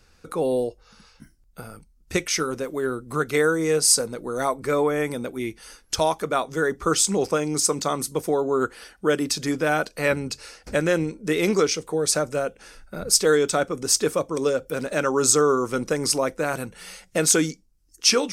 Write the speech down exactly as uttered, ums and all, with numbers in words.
Uh, picture that we're gregarious and that we're outgoing and that we talk about very personal things sometimes before we're ready to do that. And and then the English, of course, have that uh, stereotype of the stiff upper lip and, and a reserve and things like that. And and so y- children